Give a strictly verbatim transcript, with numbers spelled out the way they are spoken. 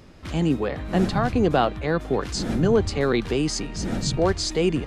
anywhere. I'm talking about airports, military bases, sports stadiums,